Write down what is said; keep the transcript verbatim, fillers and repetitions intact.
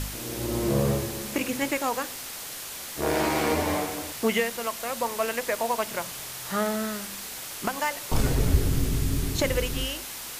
फिर किसने फेंका होगा? मुझे ऐसा लगता है बंगाल ने फेंका होगा कचरा। हाँ बंगाल। शर्वरी जी